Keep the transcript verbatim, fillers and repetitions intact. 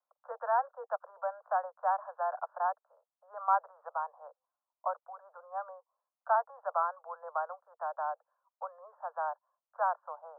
چترال کے تقریباً ساڑھے چار ہزار افراد کی یہ مادری زبان ہے اور پوری دنیا میں کاٹی زبان بولنے والوں کی تعداد انیس ہزار چار سو ہے۔